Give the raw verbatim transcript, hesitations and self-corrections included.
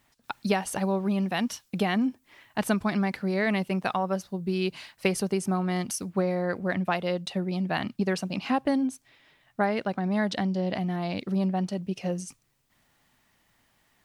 yes, I will reinvent again at some point in my career. And I think that all of us will be faced with these moments where we're invited to reinvent. Either something happens, right? Like my marriage ended and I reinvented because